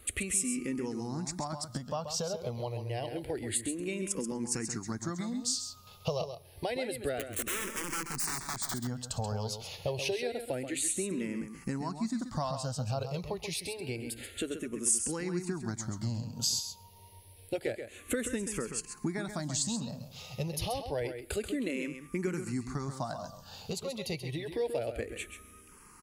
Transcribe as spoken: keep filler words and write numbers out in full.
P C into a launch box big box setup and want to now import your Steam games alongside your retro games? Hello, my name is Brad from Studio Tutorials. I will show you how to find your Steam name and walk you through the process on how to import your Steam games so that they will display with your retro games. Okay, first things first, we gotta find your Steam name. In the top right, click your name and go to View Profile. It's going to take you to your profile page.